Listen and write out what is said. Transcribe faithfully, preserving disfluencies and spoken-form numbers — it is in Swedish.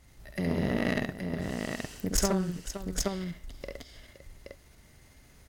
eh, liksom, liksom